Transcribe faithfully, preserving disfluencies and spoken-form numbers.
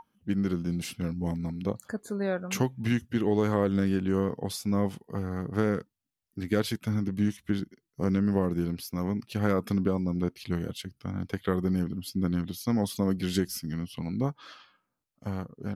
bindirildiğini düşünüyorum bu anlamda. Katılıyorum. Çok büyük bir olay haline geliyor o sınav e, ve gerçekten hani büyük bir önemi var diyelim sınavın ki hayatını bir anlamda etkiliyor gerçekten. Yani tekrar deneyebilir misin, deneyebilirsin ama o sınava gireceksin günün sonunda. Ee, yani